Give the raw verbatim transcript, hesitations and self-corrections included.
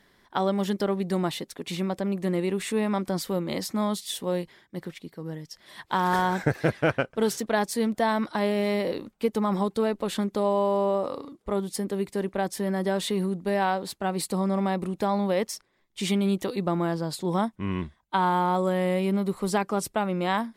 ale môžem to robiť doma všetko. Čiže ma tam nikto nevyrušuje, mám tam svoju miestnosť, svoj mekočký koberec. A proste pracujem tam a je, keď to mám hotové, pošlem to producentovi, ktorý pracuje na ďalšej hudbe a spraví z toho normálne brutálnu vec. Čiže není to iba moja zásluha. Mm. Ale jednoducho základ spravím ja,